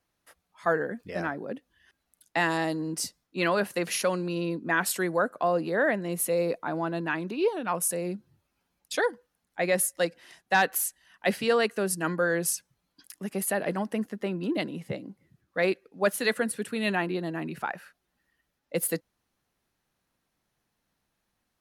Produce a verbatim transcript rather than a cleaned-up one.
harder yeah. than I would. And, you know, if they've shown me mastery work all year and they say, I want a ninety, and I'll say, sure. I guess like that's, I feel like those numbers, like I said, I don't think that they mean anything, right? What's the difference between a ninety and a ninety-five? It's the